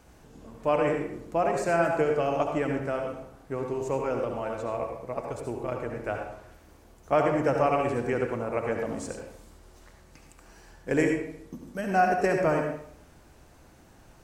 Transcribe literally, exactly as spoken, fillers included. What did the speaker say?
Pari, pari sääntöä tai lakia, mitä joutuu soveltamaan ja saa ratkaistua kaiken, mitä, kaiken, mitä tarvitsee tietokoneen rakentamiseen. Eli mennään eteenpäin